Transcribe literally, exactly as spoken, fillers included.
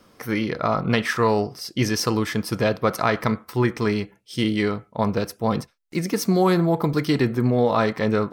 the uh, natural, easy solution to that, but I completely hear you on that point. It gets more and more complicated the more I kind of